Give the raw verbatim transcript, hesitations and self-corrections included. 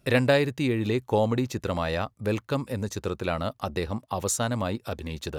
രണ്ടായിരത്തിയേഴിലെ comedy ചിത്രമായ welcome എന്ന ചിത്രത്തിലാണ് അദ്ദേഹം അവസാനമായി അഭിനയിച്ചത്.